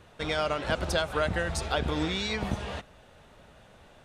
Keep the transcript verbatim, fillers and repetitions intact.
Out on Epitaph Records, I believe